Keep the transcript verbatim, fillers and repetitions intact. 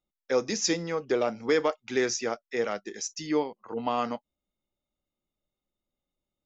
El diseño de la nueva iglesia era de estilo romano.